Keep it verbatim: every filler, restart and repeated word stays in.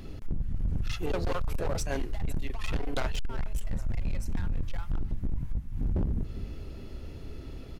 She worked for an Egyptian national. As many as found a job.